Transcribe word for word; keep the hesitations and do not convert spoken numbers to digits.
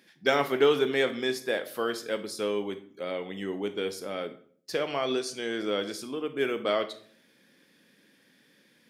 Don, for those that may have missed that first episode with uh, when you were with us, uh, tell my listeners uh, just a little bit about